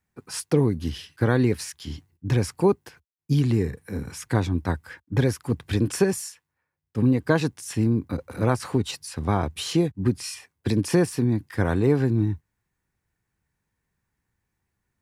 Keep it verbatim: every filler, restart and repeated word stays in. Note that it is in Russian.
строгий королевский дресс-код или, скажем так, дресс-код принцесс, то, мне кажется, им расхочется вообще быть принцессами, королевами.